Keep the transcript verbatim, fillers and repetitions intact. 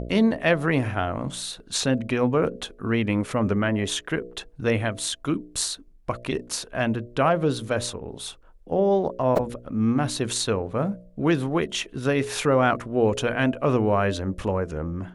"In every house," said Gilbert, reading from the manuscript, "they have scoops, buckets, and divers vessels, all of massive silver, with which they throw out water and otherwise employ them.